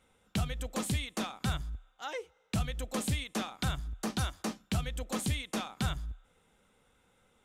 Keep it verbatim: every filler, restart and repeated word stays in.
dame tu cosita, uh, ay, dame tu cosita, uh, uh, dame tu cosita.